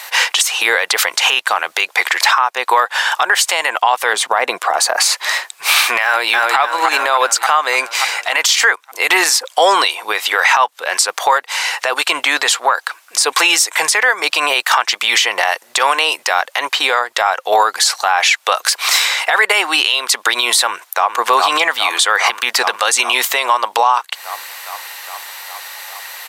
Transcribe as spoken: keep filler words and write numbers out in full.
just hear a different take on a big picture topic, or understand an author's writing process. Now, you no, probably no, no, know what's no, no, coming, no, no, no. And it's true. It is only with your help and support that we can do this work. So please consider making a contribution at donate.npr.org slash books. Every day we aim to bring you some thought-provoking interviews or hip you to the buzzy new thing on the block.